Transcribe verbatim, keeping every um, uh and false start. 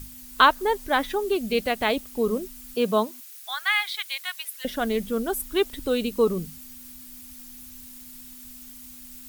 আপনার প্রাসঙ্গিক data type করুন এবং অনায়াসে ডেটা বিশ্লেষণের জন্য স্ক্রিপ্ট তৈরি করুন।